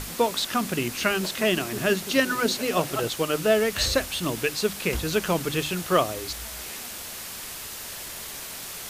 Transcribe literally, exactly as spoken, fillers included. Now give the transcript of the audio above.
Box company TransCanine has generously offered us one of their exceptional bits of kit as a competition prize.